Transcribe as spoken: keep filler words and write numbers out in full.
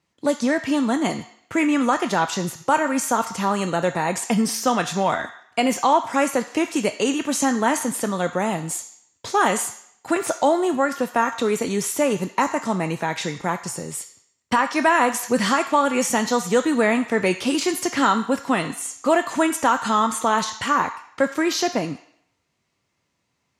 Like European linen, premium luggage options, buttery soft Italian leather bags, and so much more. And is all priced at fifty to eighty percent less than similar brands. Plus, Quince only works with factories that use safe and ethical manufacturing practices. Pack your bags with high-quality essentials you'll be wearing for vacations to come with Quince. Go to quince.com slash pack for free shipping.